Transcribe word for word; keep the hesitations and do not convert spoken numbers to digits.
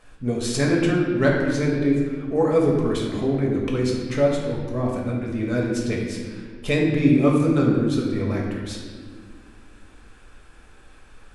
No senator, representative, or other person holding a place of trust or profit under the United States can be of the numbers of the electors.